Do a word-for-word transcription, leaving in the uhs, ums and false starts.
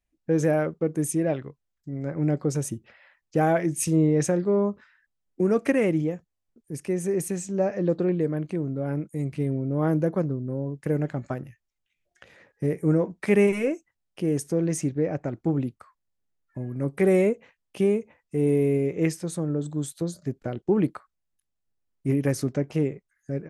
O sea, por decir algo, una, una cosa así. Ya, si es algo, uno creería, es que ese, ese es la- el otro dilema en que uno, an- en que uno anda cuando uno crea una campaña. Eh, uno cree que esto le sirve a tal público, o uno cree que eh, estos son los gustos de tal público. Y resulta que,